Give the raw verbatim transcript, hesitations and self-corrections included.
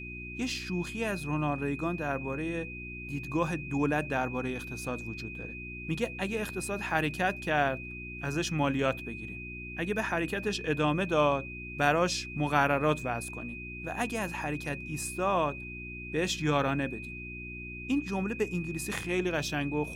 یه شوخی از رونالد ریگان درباره دیدگاه دولت درباره اقتصاد وجود داره. میگه اگه اقتصاد حرکت کرد ازش مالیات بگیرین، اگه به حرکتش ادامه داد براش مقررات وضع کنین و اگه از حرکت ایستاد بهش یارانه بدین. این جمله به انگلیسی خیلی قشنگ و